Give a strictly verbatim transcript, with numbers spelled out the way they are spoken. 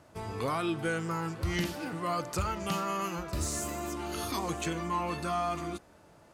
قلب من این وطن است، خاک مادر